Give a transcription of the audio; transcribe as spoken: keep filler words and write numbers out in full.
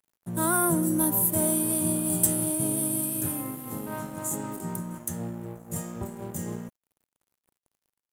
on my face.